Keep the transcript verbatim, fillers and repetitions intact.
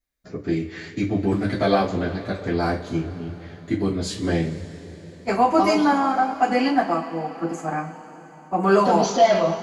άνθρωποι ή που μπορούν να καταλάβουν ένα καρτελάκι, τι μπορεί να σημαίνει. Εγώ από την Παντελή να το ακούω πρώτη φορά. Ομολόγω. Το πιστεύω.